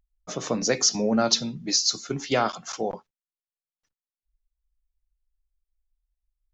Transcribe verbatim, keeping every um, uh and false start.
von sechs Monaten bis zu fünf Jahren vor.